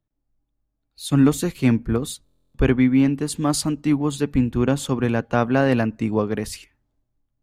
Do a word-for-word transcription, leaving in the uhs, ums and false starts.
Son los ejemplos supervivientes más antiguos de pintura sobre la tabla de la antigua Grecia.